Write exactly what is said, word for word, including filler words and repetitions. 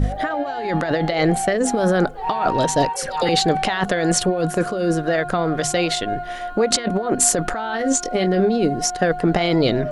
How well your brother dances was an artless exclamation of Catherine's towards the close of their conversation, which at once surprised and amused her companion.